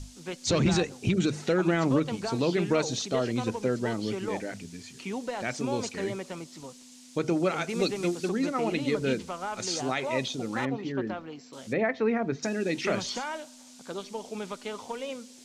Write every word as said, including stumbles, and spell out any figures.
So he's a he was a third round rookie. So Logan Bruss is starting. He's a third round rookie they drafted this year. That's a little scary. But the what I, look the, the reason I want to give the, a slight edge to the Rams here is they actually have a center they trust.